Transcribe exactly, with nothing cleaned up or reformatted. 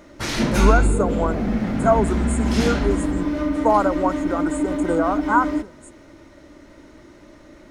address someone, tells them, see, here is the thought I want you to understand today. Our actions